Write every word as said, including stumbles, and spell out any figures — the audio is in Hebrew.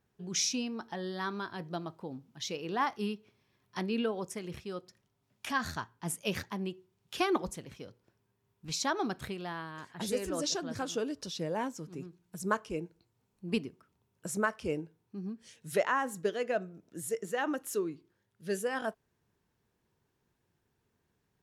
בושים על למה את במקום. השאלה היא, אני לא רוצה לחיות ככה, אז איך אני כן רוצה לחיות? ושם מתחילה השאלות. אז זה שאת בכלל שואלת את השאלה הזאת, אז מה כן? בדיוק. אז מה כן? ואז ברגע, זה המצוי, וזה הרצון.